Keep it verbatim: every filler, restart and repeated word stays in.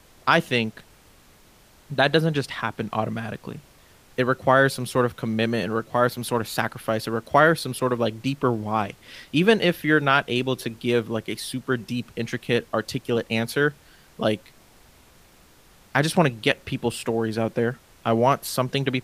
I think that doesn't just happen automatically. It requires some sort of commitment. It requires some sort of sacrifice. It requires some sort of like deeper why. Even if you're not able to give like a super deep, intricate, articulate answer, like I just want to get people's stories out there. I want something to be